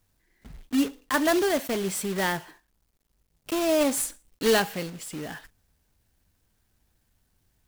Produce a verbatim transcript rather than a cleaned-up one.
Y hablando de felicidad, ¿qué es la felicidad?